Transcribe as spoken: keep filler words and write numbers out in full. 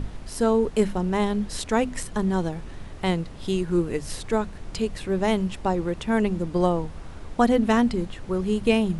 So if a man strikes another, and he who is struck takes revenge by returning the blow, what advantage will he gain?